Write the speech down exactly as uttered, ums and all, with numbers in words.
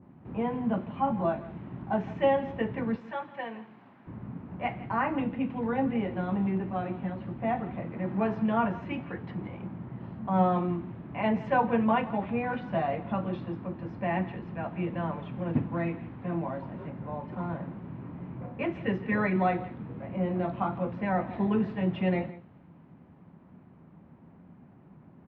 in the public a sense that there was something. I knew people were in Vietnam and knew that body counts were fabricated. It was not a secret to me. Um, and so when Michael Hearsay published his book Dispatches about Vietnam, which is one of the great memoirs, I think, of all time, it's this very, like in Apocalypse Now, hallucinogenic